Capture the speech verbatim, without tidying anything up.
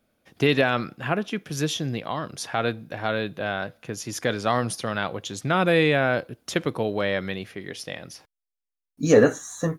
Did um how did you position the arms? How did how did uh because he's got his arms thrown out, which is not a uh, typical way a minifigure stands. Yeah, that's sim-